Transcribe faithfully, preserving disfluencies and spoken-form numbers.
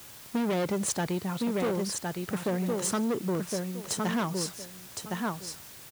We read and studied out of doors, preferring the sunlit woods to the house, to the house.